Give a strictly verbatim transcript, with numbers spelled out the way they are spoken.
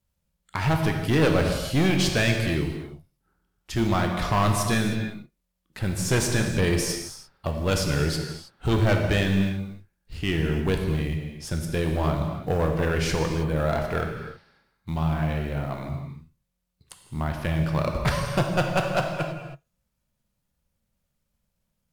I have to give a huge thank you to my constant, consistent base of listeners who have been here with me since day one or very shortly thereafter. My um, my fan club.